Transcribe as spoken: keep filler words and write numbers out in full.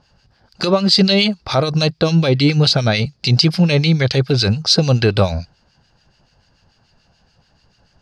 गोबांसिनै भारतनाट्यम बायदि मोसानाय दिन्थिफुंनायनि मेथाइफोरजों सोमोन्दो दं।